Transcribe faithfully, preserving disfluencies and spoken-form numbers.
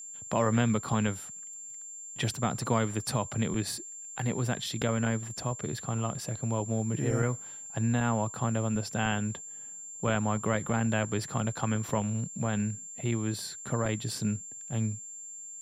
but I remember kind of just about to go over the top, and it was and it was actually going over the top. It was kind of like Second World War material, yeah. and now I kind of understand where my great granddad was kind of coming from when he was courageous and and